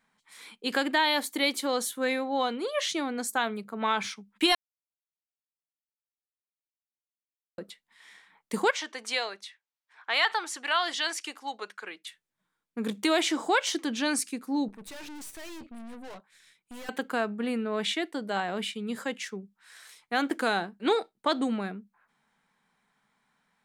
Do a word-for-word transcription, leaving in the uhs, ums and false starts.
И когда я встретила своего нынешнего наставника Машу, ты хочешь это делать? А я там собиралась женский клуб открыть. Она говорит, ты вообще хочешь этот женский клуб? У тебя же не стоит на него. И я такая, блин, ну вообще-то да, я вообще не хочу. И она такая, ну, подумаем.